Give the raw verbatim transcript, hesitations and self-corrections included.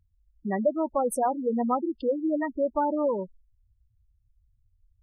Nandagopal sir என்ன மாதிரி கேள்வி எல்லாம் கேட்பாரோ?